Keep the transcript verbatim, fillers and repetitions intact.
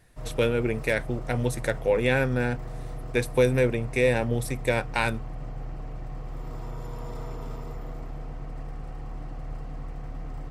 Después me brinqué a, ju- a música coreana. Después me brinqué a música an-